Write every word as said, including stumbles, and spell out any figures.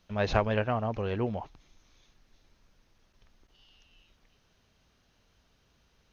tema de samueros no, ¿no? Porque el humo.